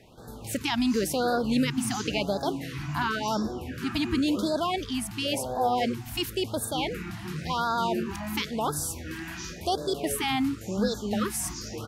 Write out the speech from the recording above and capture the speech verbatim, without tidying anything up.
setiap minggu. So lima episod altogether kan. Um, dia punya penyingkiran is based on fifty percent um, fat loss, thirty percent weight loss,